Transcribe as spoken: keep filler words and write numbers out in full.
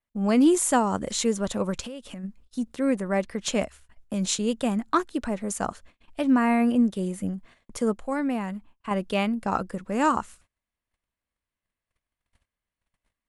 When he saw that she was about to overtake him, he threw the red kerchief, and she again occupied herself, admiring and gazing, till the poor man had again got a good way off.